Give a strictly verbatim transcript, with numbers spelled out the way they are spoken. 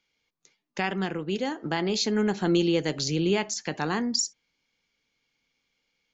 Carme Rovira va néixer en una família d'exiliats catalans.